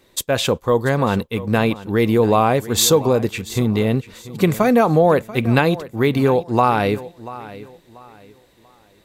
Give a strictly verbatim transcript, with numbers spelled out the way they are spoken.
special program on Ignite Radio Live. We're so glad that you're tuned in. You can find out more at ignite radio live